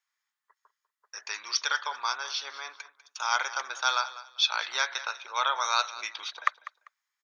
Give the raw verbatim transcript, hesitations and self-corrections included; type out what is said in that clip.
Eta industriako management zaharretan bezala, sariak eta zigorrak bandatzen dituzte.